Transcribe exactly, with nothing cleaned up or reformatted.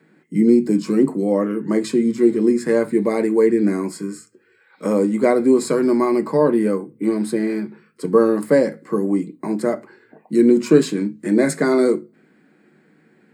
You need to drink water. Make sure you drink at least half your body weight in ounces. Uh, you got to do a certain amount of cardio, you know what I'm saying, to burn fat per week on top of your nutrition. And that's kind of